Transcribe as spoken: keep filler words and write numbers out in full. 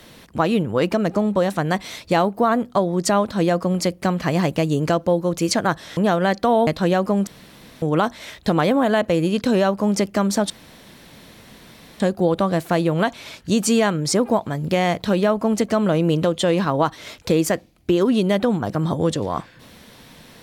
委員會今日公布一份咧有關澳洲退休公積金體系嘅研究報告，指出啊，擁有咧多退休公戶啦，同埋因為咧被呢啲退休公積金收取過多嘅費用咧，以致啊唔少國民嘅退休公積金裏面到最後啊，其實表現咧都唔係咁好嘅啫。